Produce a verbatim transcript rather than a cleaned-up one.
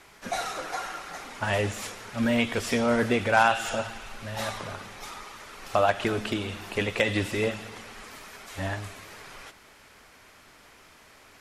Mas, amém, que o Senhor dê graça, né, para falar aquilo que, que Ele quer dizer, né.